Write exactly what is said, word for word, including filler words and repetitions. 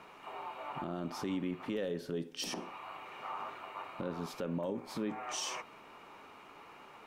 and C B P A switch. Das ist der Mode Switch.